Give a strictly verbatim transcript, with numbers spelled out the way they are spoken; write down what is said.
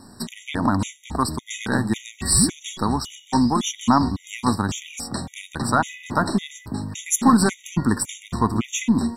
Мы просто реагируем того, что он больше нам не возвращается. Так и используя комплексный подход в лечении,